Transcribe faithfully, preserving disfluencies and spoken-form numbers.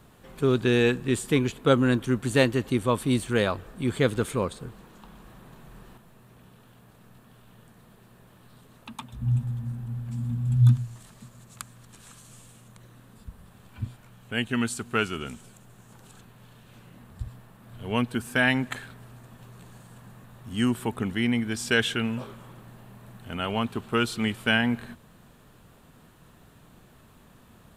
To the distinguished permanent representative of Israel. You have the floor, sir. Thank you, Mister President. I want to thank you for convening this session, and I want to personally thank